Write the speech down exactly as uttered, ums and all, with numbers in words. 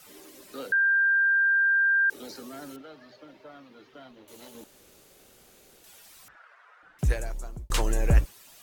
Good. Listen, man, I'd love to spend time with this family. Será con